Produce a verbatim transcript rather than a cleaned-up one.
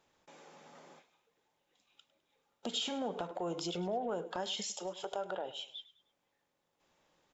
Почему такое дерьмовое качество фотографий?